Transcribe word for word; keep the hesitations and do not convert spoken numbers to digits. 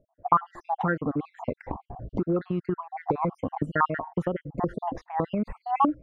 part of the music. To be able to use dancing as a is that a different experience for you?